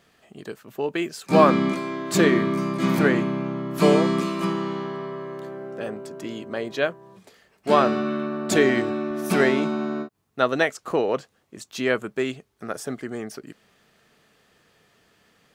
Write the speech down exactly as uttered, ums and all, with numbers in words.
You do it for four beats. One, two, three, four. Then to D major. One, two, three. Now the next chord is G over B, and that simply means that you